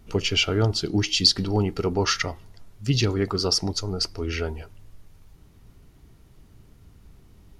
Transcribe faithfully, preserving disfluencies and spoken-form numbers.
Pocieszający uścisk dłoni proboszcza widział jego zasmucone spojrzenie.